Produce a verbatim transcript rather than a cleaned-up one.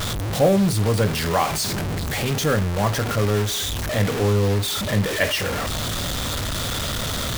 Holmes was a draftsman, painter in watercolors and oils and etcher.